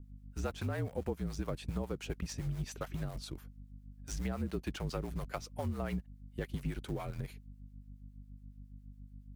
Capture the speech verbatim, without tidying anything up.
Zaczynają obowiązywać nowe przepisy ministra finansów. Zmiany dotyczą zarówno kas online, jak i wirtualnych.